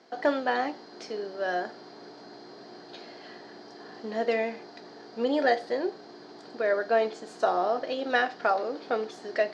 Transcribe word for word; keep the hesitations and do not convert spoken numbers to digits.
Welcome back to uh, another mini lesson where we're going to solve a math problem from Sudoku